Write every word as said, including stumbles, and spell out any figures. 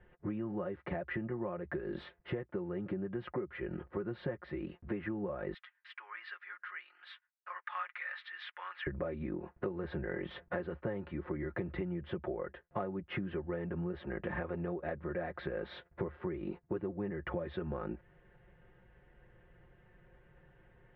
Real-life captioned eroticas. Check the link in the description for the sexy, visualized stories of your dreams. Our podcast is sponsored by you, the listeners. As a thank you for your continued support, I would choose a random listener to have a no-advert access for free with a winner twice a month.